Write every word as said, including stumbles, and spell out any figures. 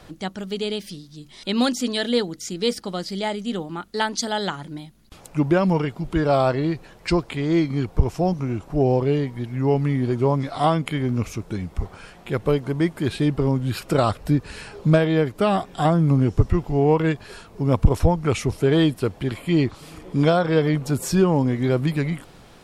a provvedere ai figli e Monsignor Leuzzi, vescovo ausiliare di Roma, lancia l'allarme. Dobbiamo recuperare ciò che è nel profondo del cuore degli uomini e delle donne anche nel nostro tempo, che apparentemente sembrano distratti, ma in realtà hanno nel proprio cuore una profonda sofferenza, perché la realizzazione della vita di